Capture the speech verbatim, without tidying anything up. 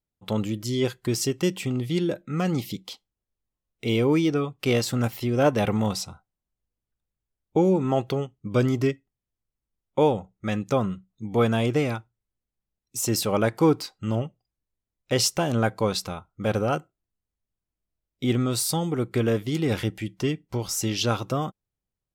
entendu dire que c'était une ville magnifique. He oído que es una ciudad hermosa. Oh, menton, bonne idée. Oh, mentón, buena idea. C'est sur la côte, non? Está en la costa, ¿verdad? Il me semble que la ville est réputée pour ses jardins